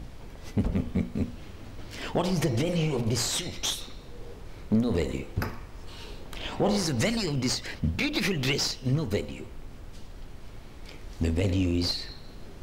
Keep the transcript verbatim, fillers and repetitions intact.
What is the value of this suit? No value. What is the value of this beautiful dress? No value. The value is